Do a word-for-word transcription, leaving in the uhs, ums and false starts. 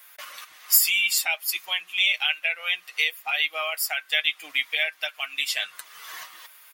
She subsequently underwent a five-hour surgery to repair the condition.